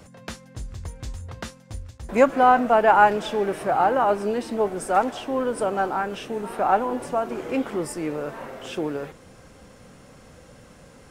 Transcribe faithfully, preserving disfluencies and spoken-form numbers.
Wir planen bei der einen Schule für alle, also nicht nur Gesamtschule, sondern eine Schule für alle, und zwar die inklusive Schule.